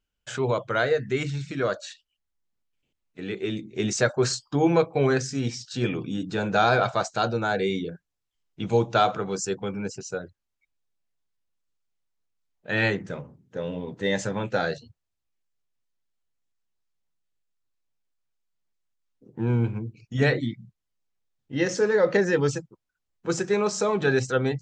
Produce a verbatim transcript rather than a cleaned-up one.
cachorro à praia desde filhote. Ele, ele, ele se acostuma com esse estilo e de andar afastado na areia e voltar para você quando necessário. É, então. Então tem essa vantagem. Uhum. E aí, e isso é legal. Quer dizer, você, você tem noção de adestramento